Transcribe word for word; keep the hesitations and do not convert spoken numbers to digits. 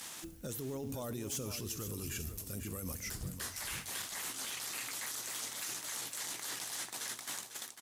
as the World Party of Socialist Revolution. Thank you very much.